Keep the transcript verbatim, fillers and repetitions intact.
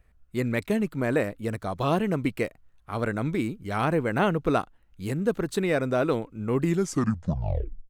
என் mechanic மேல எனக்கு அபார நம்பிக்கை. அவர நம்பி யாரை வேணா அனுப்பலாம், எந்த பிரச்சனையா இருந்தாலும் நொடியில சரிபண்ணுவார்.